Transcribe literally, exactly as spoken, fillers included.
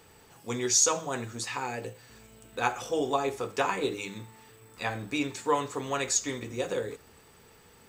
When you're someone who's had that whole life of dieting and being thrown from one extreme to the other,